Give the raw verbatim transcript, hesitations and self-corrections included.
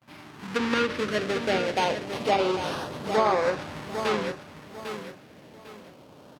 the most incredible thing about today's world is